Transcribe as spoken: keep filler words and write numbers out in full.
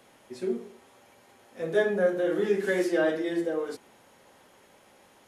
And then the, the really crazy ideas that was